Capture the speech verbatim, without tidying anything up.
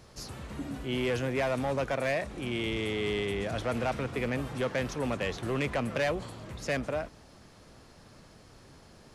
i és una diada molt de carrer i es vendrà pràcticament, jo penso, el mateix. L'únic que en preu sempre